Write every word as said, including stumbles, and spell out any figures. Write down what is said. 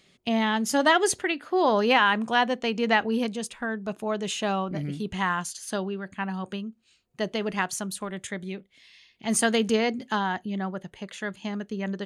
And so that was pretty cool. Yeah, I'm glad that they did that. We had just heard before the show that mm-hmm. he passed. So we were kind of hoping that they would have some sort of tribute. And so they did, uh, you know, with a picture of him at the end of the